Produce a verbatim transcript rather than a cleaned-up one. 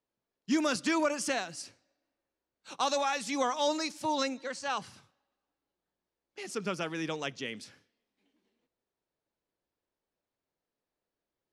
You must do what it says. Otherwise, you are only fooling yourself. Man, sometimes I really don't like James.